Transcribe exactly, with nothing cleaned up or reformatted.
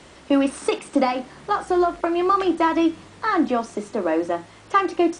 who is six today. Lots of love from your mummy, daddy, and your sister Rosa. Time to go to